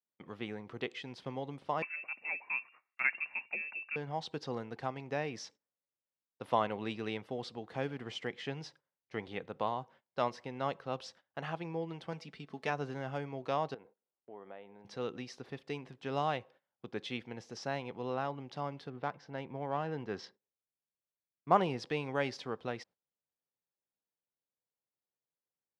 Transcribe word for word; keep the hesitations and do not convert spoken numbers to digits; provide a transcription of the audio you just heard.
revealing predictions for more than five in hospital in the coming days. The final legally enforceable COVID restrictions, drinking at the bar, dancing in nightclubs, and having more than twenty people gathered in a home or garden, will remain until at least the fifteenth of July, with the Chief Minister saying it will allow them time to vaccinate more islanders. Money is being raised to replace